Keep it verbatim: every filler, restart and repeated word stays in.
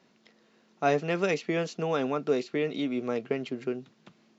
I have never experienced snow and want to experience it with my grandchildren